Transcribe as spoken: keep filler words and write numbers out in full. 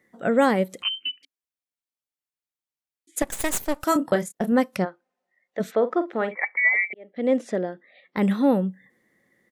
arrived. Successful conquest of Mecca, the focal point of the Arabian Peninsula and home